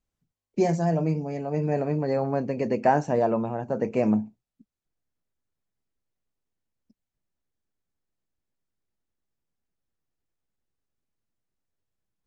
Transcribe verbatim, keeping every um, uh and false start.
piensas en lo mismo y en lo mismo y en lo mismo, llega un momento en que te cansas y a lo mejor hasta te quemas.